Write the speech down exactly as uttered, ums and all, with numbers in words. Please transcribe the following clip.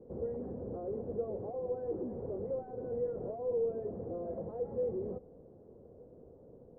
Uh, you should go all the way from Neal Avenue here, all the way uh, to High Street.